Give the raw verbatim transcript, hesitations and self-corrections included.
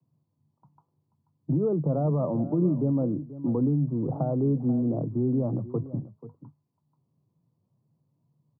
Giwal Taraba on ɓuri demal mbolumji ha leydi Nigeria no foti.